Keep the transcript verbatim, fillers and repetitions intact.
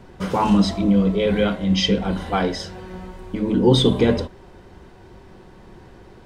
farmers in your area and share advice. You will also get